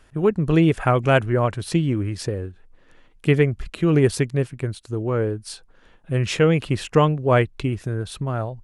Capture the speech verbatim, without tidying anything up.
"You wouldn't believe how glad we are to see you," he said, giving peculiar significance to the words, and showing his strong white teeth in a smile.